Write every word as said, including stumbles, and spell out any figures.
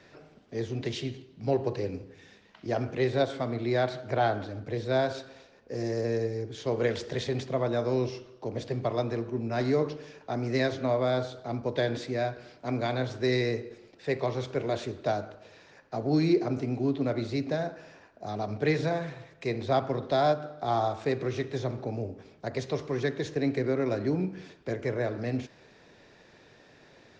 És un teixit molt potent. Hi ha empreses familiars grans, empreses eh, sobre els tres-cents treballadors, com estem parlant del grup Naiox, amb idees noves, amb potència, amb ganes de fer coses per la ciutat. Avui hem tingut una visita a l'empresa que ens ha portat a fer projectes en comú. Aquests projectes tenen que veure la llum perquè realment